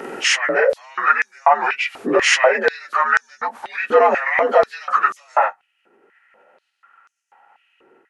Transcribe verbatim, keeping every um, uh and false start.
ਸਾਡੇ ਸਾਹਮਣੇ ਬਿਆਨ ਵਿੱਚ ਦਰਸਾਈ ਗਈ ਰਕਮ ਨੇ ਮੈਨੂੰ ਪੂਰੀ ਤਰ੍ਹਾਂ ਹੈਰਾਨ ਕਰਕੇ ਰੱਖ ਦਿੱਤਾ ਹੈ।